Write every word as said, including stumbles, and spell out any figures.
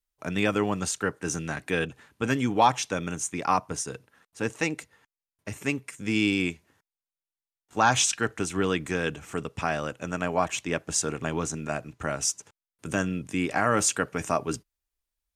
and the other one, the script isn't that good. But then you watch them, and it's the opposite. So I think, I think the Flash script is really good for the pilot, and then I watched the episode, and I wasn't that impressed. But then the Arrow script I thought was